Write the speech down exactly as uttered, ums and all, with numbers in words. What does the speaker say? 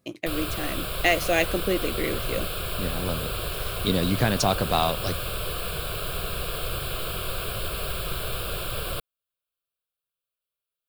E every time. Eh, so I completely agree with you. Yeah, I love it. You know, you kinda talk about, like